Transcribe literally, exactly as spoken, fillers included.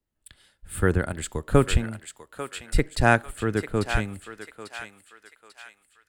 Further underscore coaching, further underscore coaching, TikTok, further coaching, further coaching, further coaching.